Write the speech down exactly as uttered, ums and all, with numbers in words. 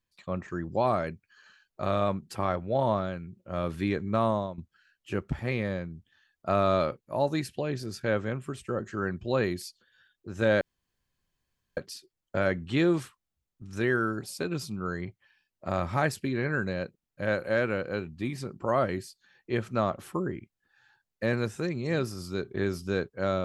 countrywide. Um, Taiwan, uh, Vietnam, Japan, uh, all these places have infrastructure in place that uh, give their citizenry uh, high-speed internet at, at, a, at a decent price, if not free. And the thing is, is that is that uh,